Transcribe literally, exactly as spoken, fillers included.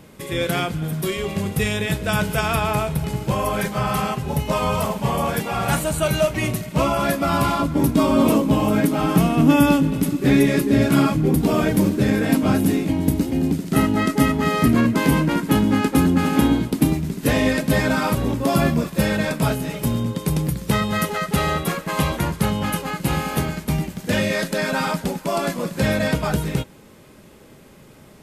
Será pukuyu mutere tata. Boy ma puko, boy ma. Nasa solobi. Boy ma puko, boy ma. Deye tera puko mutere basi. Deye tera puko mutere basi. Deye tera puko mutere basi.